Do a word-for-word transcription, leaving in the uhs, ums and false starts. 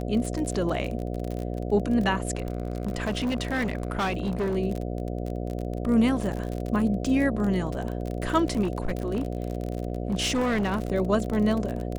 Instant's delay. Open the basket, and touching a turnip, cried eagerly, "Brunilda, my dear Brunilda, come to me quickly." And sure enough, there was Brunilda,